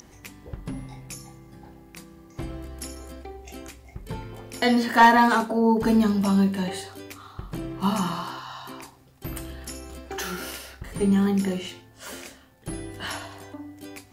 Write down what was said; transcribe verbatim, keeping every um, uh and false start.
Dan sekarang aku kenyang banget guys. Ah, aduh, kekenyangan guys.